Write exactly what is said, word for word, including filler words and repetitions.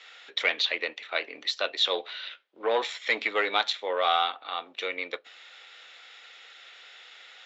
trends identified in the study. So, Rolf, thank you very much for uh, um, joining the